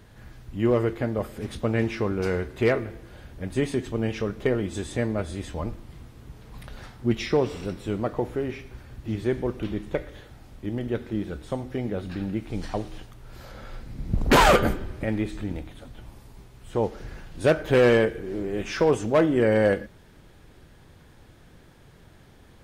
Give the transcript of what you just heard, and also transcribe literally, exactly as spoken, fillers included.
You have a kind of exponential uh, tail, and this exponential tail is the same as this one, which shows that the macrophage is able to detect immediately that something has been leaking out and is cleaning that. So that uh, shows why uh,